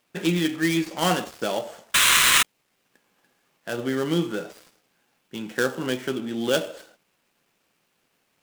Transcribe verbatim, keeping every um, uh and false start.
eighty degrees on itself as we remove this. Being careful to make sure that we lift